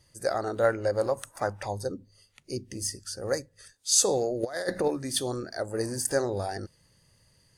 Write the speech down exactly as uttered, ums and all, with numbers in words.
is the another level of five thousand eighty-six. All right, so why I told this one a resistance line,